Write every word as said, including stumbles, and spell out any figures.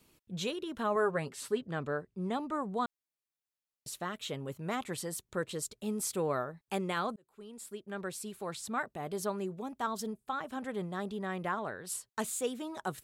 J D Power ranks Sleep Number number one satisfaction with mattresses purchased in-store. And now the Queen Sleep Number C four Smart Bed is only one thousand five hundred ninety-nine dollars, a saving of